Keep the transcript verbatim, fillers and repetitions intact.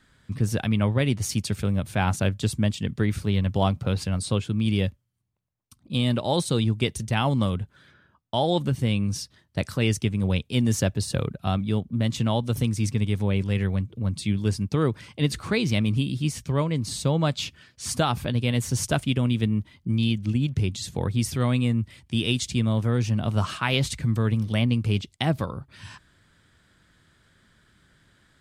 because, I mean, already the seats are filling up fast. I've just mentioned it briefly in a blog post and on social media. And also, you'll get to download all of the things that Clay is giving away in this episode. Um, you'll mention all the things he's going to give away later when once you listen through. And it's crazy. I mean, he he's thrown in so much stuff. And again, it's the stuff you don't even need lead pages for. He's throwing in the H T M L version of the highest converting landing page ever.